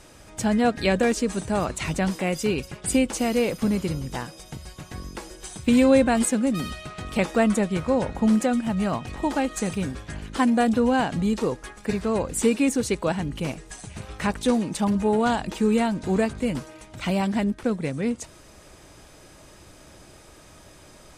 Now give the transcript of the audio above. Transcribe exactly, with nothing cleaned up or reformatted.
저녁 여덟 시부터 자정까지 세 차례 보내드립니다. 브이오에이 방송은 객관적이고 공정하며 포괄적인 한반도와 미국 그리고 세계 소식과 함께 각종 정보와 교양, 오락 등 다양한 프로그램을